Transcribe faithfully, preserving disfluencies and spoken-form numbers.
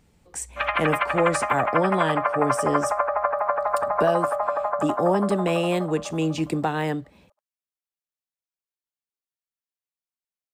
and of course our online courses, both the on-demand, which means you can buy them